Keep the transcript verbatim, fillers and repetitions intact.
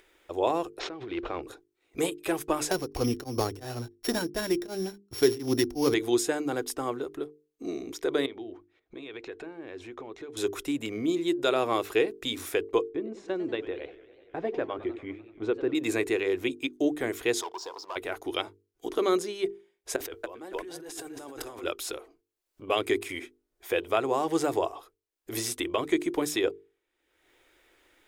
avoir sans vous les prendre. Mais quand vous pensez à votre premier compte bancaire, tu sais, dans le temps à l'école, là, vous faisiez vos dépôts avec vos scènes dans la petite enveloppe, là. Hum, c'était bien beau. Mais avec le temps, ce vieux compte-là vous a coûté des milliers de dollars en frais, puis vous ne faites pas une scène d'intérêt. Avec la Banque Q, vous obtenez des intérêts élevés et aucun frais sur vos services bancaires courants. Autrement dit, ça fait pas mal plus de scènes dans votre enveloppe, ça. Banque Q. Faites valoir vos avoirs. Visitez banque q point c a.